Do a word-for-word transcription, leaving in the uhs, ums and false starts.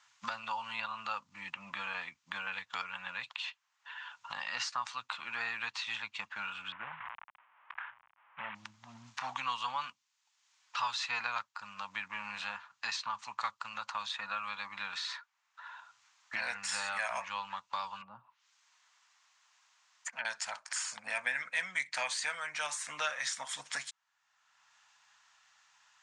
Ben de onun yanında büyüdüm, göre, görerek, öğrenerek. Hani esnaflık ve üreticilik yapıyoruz biz de. Bugün o zaman tavsiyeler hakkında, birbirimize esnaflık hakkında tavsiyeler verebiliriz. Birbirimize evet, yardımcı ya. olmak babında. Evet, haklısın. Ya benim en büyük tavsiyem önce aslında esnaflıktaki